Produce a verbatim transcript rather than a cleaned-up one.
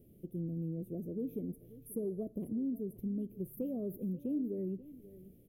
making their New Year's resolutions. So what that means is to make the sales in January,